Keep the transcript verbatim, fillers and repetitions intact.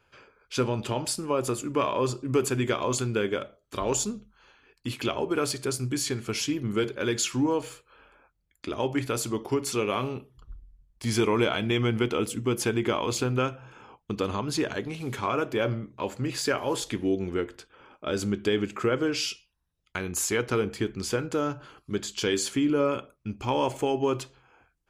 Javon Thompson war jetzt als überaus, überzähliger Ausländer draußen. Ich glaube, dass sich das ein bisschen verschieben wird. Alex Ruoff, glaube ich, dass über kurzer Rang diese Rolle einnehmen wird als überzähliger Ausländer. Und dann haben sie eigentlich einen Kader, der auf mich sehr ausgewogen wirkt. Also mit David Kravish, einen sehr talentierten Center, mit Chase Fieler, ein Power Forward,